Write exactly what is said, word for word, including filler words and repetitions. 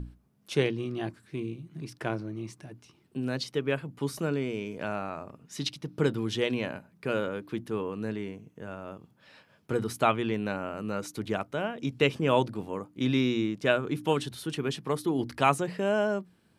чели някакви изказвания и статии. Значи те бяха пуснали а, всичките предложения, къ, които нали, а, предоставили на, на студията и техния отговор. Или тя и в повечето случаи беше просто отказаха